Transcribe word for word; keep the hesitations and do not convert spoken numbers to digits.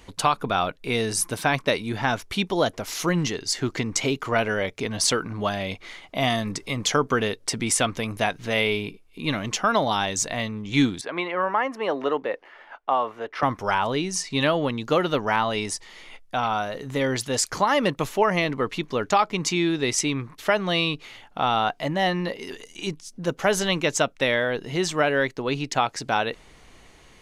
talk about is the fact that you have people at the fringes who can take rhetoric in a certain way and interpret it to be something that they, you know, internalize and use. I mean, it reminds me a little bit of the Trump rallies. You know, when you go to the rallies, uh, there's this climate beforehand where people are talking to you, they seem friendly, uh, and then it's the president gets up there, his rhetoric, the way he talks about it,